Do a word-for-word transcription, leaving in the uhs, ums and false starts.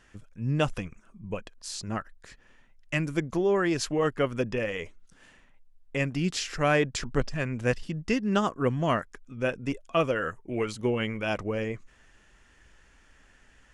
nothing but snark, and the glorious work of the day. And each tried to pretend that he did not remark that the other was going that way.